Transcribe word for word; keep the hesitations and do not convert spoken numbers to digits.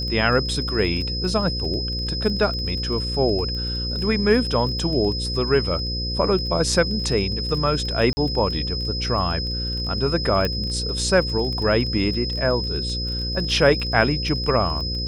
The Arabs agreed, as I thought, to conduct me to a ford, and we moved on towards the river, followed by seventeen of the most able-bodied of the tribe, under the guidance of several grey-bearded elders, and Sheikh Ali Jubran,